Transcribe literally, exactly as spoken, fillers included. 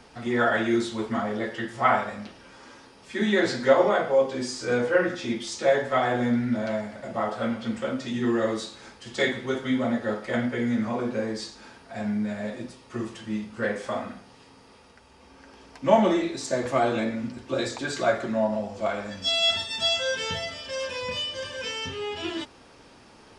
gear I use with my electric violin. A few years ago I bought this uh, very cheap Stag violin, uh, about one hundred twenty euros, to take it with me when I go camping in holidays, and uh, it proved to be great fun. Normally a Stag violin it plays just like a normal violin.